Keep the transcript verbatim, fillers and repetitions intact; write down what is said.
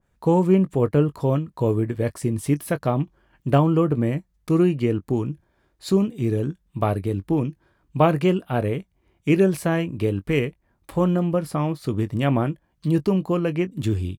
CoWIN portal ᱠᱷᱚᱱ Covid vaccine ᱥᱤᱫ ᱥᱟᱠᱟᱢ ᱰᱟᱣᱩᱱᱞᱳᱰ ᱢᱮ ᱛᱩᱨᱩᱭᱜᱮᱞ ᱯᱩᱱ ,ᱥᱩᱱ ᱤᱨᱟᱹᱞ ,ᱵᱟᱨᱜᱮᱞ ᱯᱩᱱ ,ᱵᱟᱨᱜᱮᱞ ᱟᱨᱮ ,ᱤᱨᱟᱹᱞᱥᱟᱭ ᱜᱮᱞ ᱯᱮ ᱯᱷᱚᱱ ᱱᱚᱢᱵᱚᱨ ᱥᱟᱣ ᱥᱩᱵᱤᱫᱷ ᱧᱟᱢᱟᱱ ᱧᱩᱛᱩᱢ ᱠᱚ ᱞᱟᱹᱜᱤᱫ ᱡᱩᱦᱤ ᱾